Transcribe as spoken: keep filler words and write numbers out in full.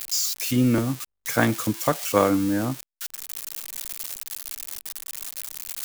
Schiene kein Kompaktwagen mehr.